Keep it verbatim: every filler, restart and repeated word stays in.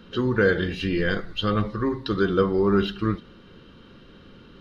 Scrittura e regia sono frutto del lavoro esclusivo